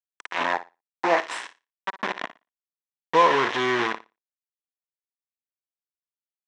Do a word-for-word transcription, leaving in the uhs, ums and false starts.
Yes. What would you